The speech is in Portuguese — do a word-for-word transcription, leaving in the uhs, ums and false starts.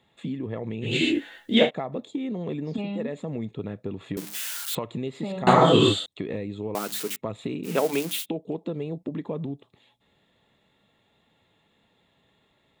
filho realmente, e acaba que não, ele não se Sim. interessa muito, né, pelo filme. Só que nesses Sim. casos que, é, isolados que eu te passei, realmente tocou também o público adulto.